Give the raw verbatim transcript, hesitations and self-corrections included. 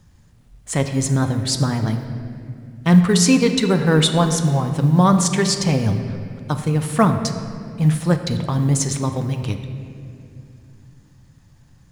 said his mother, smiling, and proceeded to rehearse once more the monstrous tale of the affront inflicted on Missus Lovell Mingott.